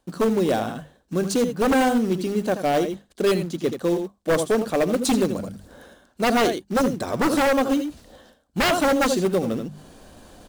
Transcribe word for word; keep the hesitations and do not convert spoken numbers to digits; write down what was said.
खौ मैया मोनसे गोनां मिटिंनि थाखाय ट्रेन टिकेटखौ पस्टपन खालामनो थिनदोंमोन नाथाय नों दाबो खालामाखै मा खालामगासिनो दं नों